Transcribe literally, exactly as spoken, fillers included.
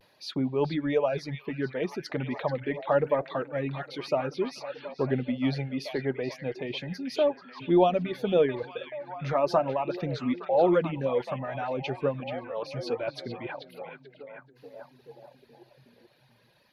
So we will be realizing figure-based. It's going to become a big part of our part writing exercises. We're going to be using these figure-based notations, and so we want to be familiar with it. It draws on a lot of things we already know from our knowledge of Roman numerals, and so that's going to be helpful.